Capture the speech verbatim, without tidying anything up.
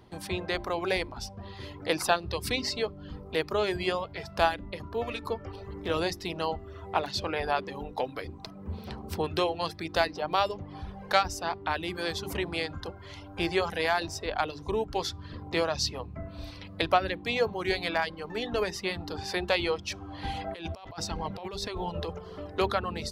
un fin de problemas. El Santo Oficio le prohibió estar en público y lo destinó a la soledad de un convento. Fundó un hospital llamado Casa Alivio de Sufrimiento y dio realce a los grupos de oración. El Padre Pío murió en el año mil novecientos sesenta y ocho. El Papa San Juan Pablo segundo lo canonizó